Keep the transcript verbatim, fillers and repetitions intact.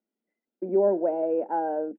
your way of